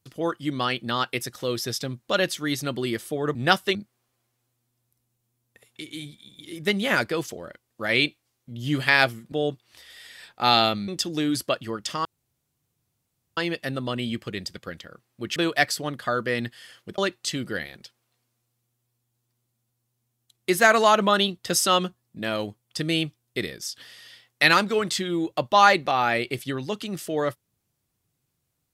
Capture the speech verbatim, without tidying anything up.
support, you might not. It's a closed system, but it's reasonably affordable. Nothing. Then yeah, go for it, right? You have well, um, to lose, but your time and the money you put into the printer, which X one Carbon with like two grand. Is that a lot of money to some? No, to me, it is. And I'm going to abide by, if you're looking for a